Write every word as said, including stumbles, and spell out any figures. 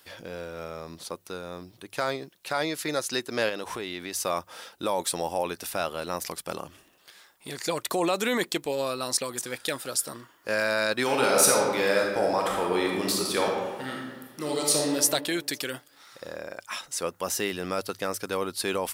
Så att det kan, kan ju finnas lite mer energi i vissa lag som har lite färre landslagsspelare. Helt klart. Kollade du mycket på landslaget i veckan förresten? Eh, det gjorde jag. Jag såg ett par matcher i onsdags, ja. Mm. Något som stack ut, tycker du? Eh, så att Brasilien möter ett ganska dåligt Sydafrika.